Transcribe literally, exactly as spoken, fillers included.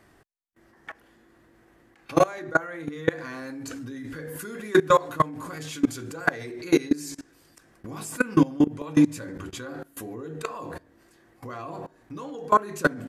Hi, Barry here, and the pet foodier dot com question today is, what's the normal body temperature for a dog? Well, normal body temp